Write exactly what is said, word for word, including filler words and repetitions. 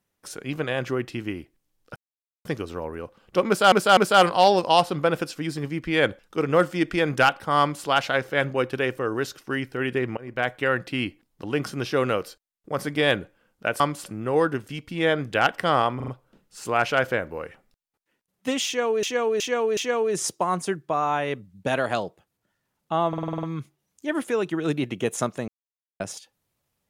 even Android T V. I think those are all real. Don't miss out, miss out, miss out on all of the awesome benefits for using a V P N. Go to nordvpn.com slash ifanboy today for a risk-free thirty-day money-back guarantee. The link's in the show notes. Once again, that's nordvpn.com slash ifanboy. This show is show is show is show is sponsored by BetterHelp. Um, you ever feel like you really need to get something?